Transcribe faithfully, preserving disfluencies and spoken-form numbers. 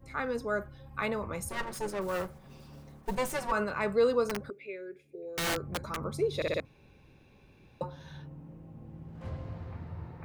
time is worth. I know what my services are worth. But this is one that I really wasn't prepared for the conversation.